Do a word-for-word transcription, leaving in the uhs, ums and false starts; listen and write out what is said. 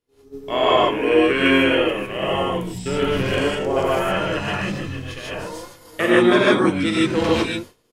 I'm looking, I'm sitting, and I never get it going.